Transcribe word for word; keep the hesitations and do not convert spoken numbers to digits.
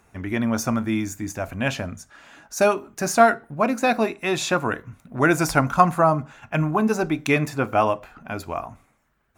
and beginning with some of these, these definitions. So to start, what exactly is chivalry? Where does this term come from? And when does it begin to develop as well?